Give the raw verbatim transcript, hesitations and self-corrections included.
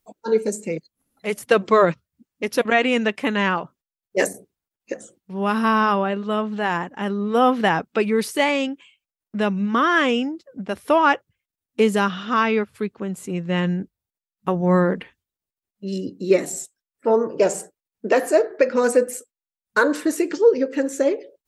Manifestation. It's the birth. It's already in the canal. Yes. Yes. Wow. I love that. I love that. But you're saying the mind, the thought is a higher frequency than a word. Y- yes. From, yes. That's it, because it's unphysical, you can say.